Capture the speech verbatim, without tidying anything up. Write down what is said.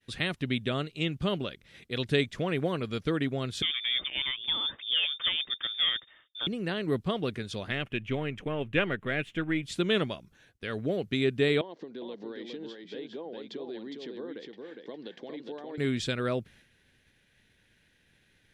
have to be done in public. It'll take twenty-one of the thirty-one nine Republicans will have to join twelve Democrats to reach the minimum. There won't be a day off from deliberations. They go until they reach a verdict. From the twenty-four hour News Center, L.